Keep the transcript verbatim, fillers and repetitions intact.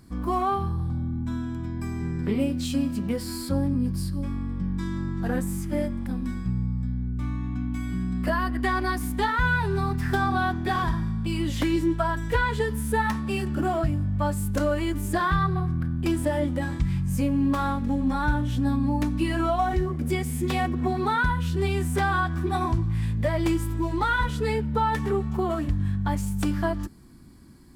легко лечить бессонницу рассветом. Когда настанут холода и жизнь покажется игрою, построит замок изо льда зима бумажному герою, где снег бумажный за окном, да лист бумажный под рукой, а стих от